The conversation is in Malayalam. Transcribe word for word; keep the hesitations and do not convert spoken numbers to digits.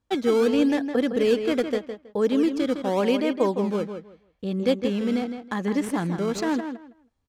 ജോലിന്ന് ഒരു ബ്രേക്ക് എടുത്ത് ഒരുമിച്ചൊരു ഹോളിഡേ പോകുമ്പോൾ എന്റെ ടീമിന് അതൊരു സന്തോഷാണ്.